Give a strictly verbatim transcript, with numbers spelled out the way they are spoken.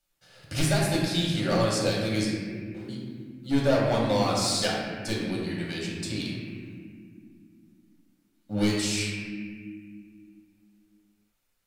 Because that's the key here, honestly, I think, is you're that one loss yeah. didn't win your division team, which